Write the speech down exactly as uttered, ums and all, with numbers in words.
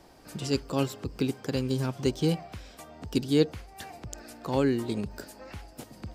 जैसे कॉल्स पर क्लिक करेंगे, यहाँ पर देखिए क्रिएट कॉल लिंक,